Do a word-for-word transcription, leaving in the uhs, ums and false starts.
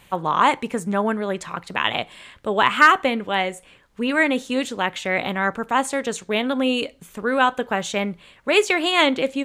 a lot because no one really talked about it. But what happened was we were in a huge lecture and our professor just randomly threw out the question, raise your hand if you